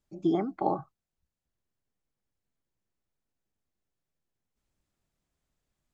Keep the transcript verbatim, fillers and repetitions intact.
tiempo.